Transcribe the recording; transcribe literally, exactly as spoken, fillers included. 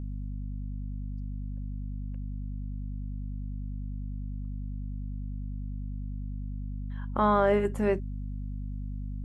A, evet, evet.